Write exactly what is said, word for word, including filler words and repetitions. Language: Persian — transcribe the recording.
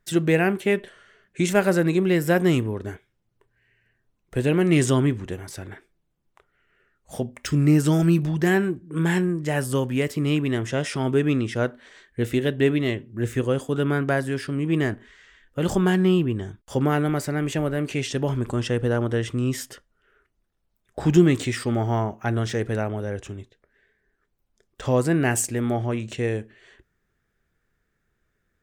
رو برم که هیچ وقت از زندگیم لذت نمیبردم. پدر من نظامی بوده مثلا. خب تو نظامی بودن من جذابیتی نمیبینم. شاید شما ببینی، شاید رفیقت ببینه، رفیقای خود من بعضیاشون میبینن، ولی خب من نمیبینم. خب من الان مثلا میشم آدمی که اشتباه میکنه شاید پدر مادرش نیست. کدومه که شماها الان شاید پدر مادرتونید؟ تازه نسل ماهایی که